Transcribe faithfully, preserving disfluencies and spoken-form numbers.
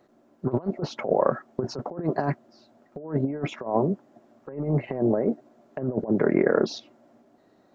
Relentless Tour, with supporting acts Four Year Strong, Framing Hanley, and The Wonder Years.